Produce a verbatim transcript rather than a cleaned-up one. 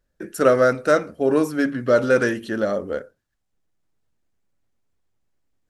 Traverten, horoz ve biberler heykeli abi.